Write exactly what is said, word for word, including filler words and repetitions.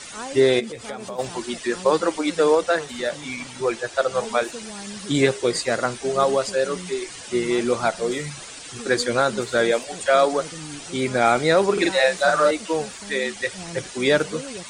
que escampa un poquito y después otro poquito de gotas y ya y vuelve a estar normal. Y después se arrancó un aguacero que, que los arroyos impresionantes, o sea, había mucha agua y me daba miedo porque tenía el carro ahí con, de, de, descubierto